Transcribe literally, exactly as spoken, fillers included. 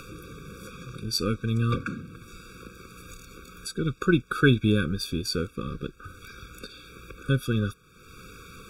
It's opening up. It's got a pretty creepy atmosphere so far, but hopefully enough